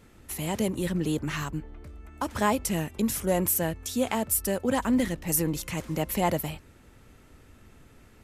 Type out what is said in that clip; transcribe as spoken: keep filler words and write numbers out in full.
Pferde in ihrem Leben haben. Ob Reiter, Influencer, Tierärzte oder andere Persönlichkeiten der Pferdewelt.